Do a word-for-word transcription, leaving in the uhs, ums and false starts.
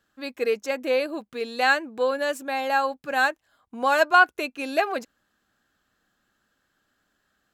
विक्रेचें ध्येय हुंपिल्ल्यान बोनस मेळ्ळ्या उपरांत मळबाक तेंकिल्ले म्हजे